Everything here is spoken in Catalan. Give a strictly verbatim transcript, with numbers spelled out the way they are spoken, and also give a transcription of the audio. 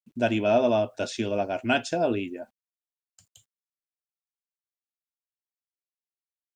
derivada de l'adaptació de la garnatxa a l'illa.